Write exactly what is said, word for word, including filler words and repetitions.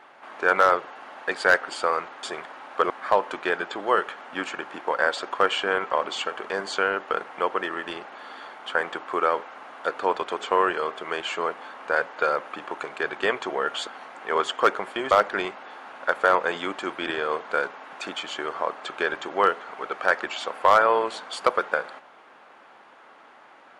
They are not exactly something, but how to get it to work. Usually people ask a question, others try to answer, but nobody really trying to put out a total tutorial to make sure that uh, people can get the game to work. So it was quite confusing. Luckily, I found a YouTube video that teaches you how to get it to work with the packages of files, stuff like that.